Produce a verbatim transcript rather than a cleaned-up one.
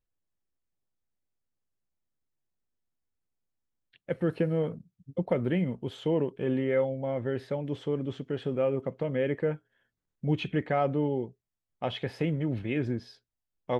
É porque no, no quadrinho, o soro, ele é uma versão do soro do super soldado do Capitão América multiplicado, acho que é cem mil vezes.